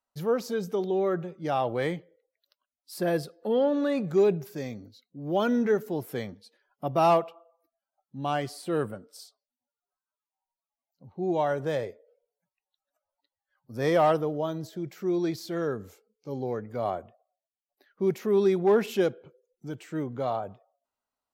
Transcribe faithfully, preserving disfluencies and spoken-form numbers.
These verses, the Lord Yahweh says only good things, wonderful things about my servants. Who are they? They are the ones who truly serve the Lord God, who truly worship the true God,